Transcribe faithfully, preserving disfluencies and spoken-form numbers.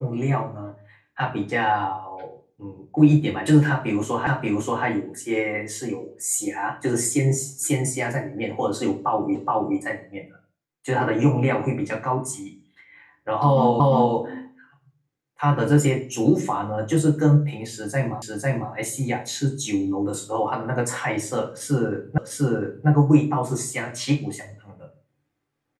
物料呢，它比较嗯贵一点嘛，就是它比如说它比如说它有些是有虾，就是鲜鲜虾在里面，或者是有鲍鱼鲍鱼在里面的，就是它的用料会比较高级。然后它的这些煮法呢，就是跟平时在马在马来西亚吃酒楼的时候，它的那个菜色是是那个味道是相旗鼓相当的。